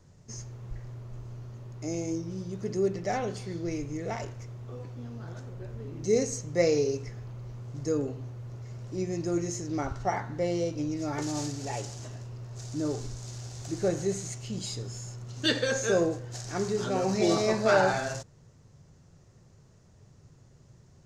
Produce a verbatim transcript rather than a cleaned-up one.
And you, you could do it the Dollar Tree way if you like. This bag, though, even though this is my prop bag, and you know I normally like, no, because this is Keisha's. So I'm just gonna hand her.